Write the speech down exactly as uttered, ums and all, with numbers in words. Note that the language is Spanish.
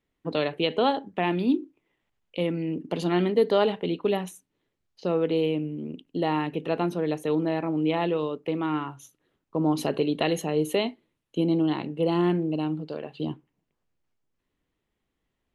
fotografía. Toda, para mí, em, personalmente, todas las películas sobre em, la que tratan sobre la Segunda Guerra Mundial o temas como satelitales a ese, tienen una gran, gran fotografía.